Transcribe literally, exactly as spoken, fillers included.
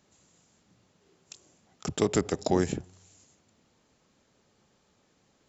кто ты такой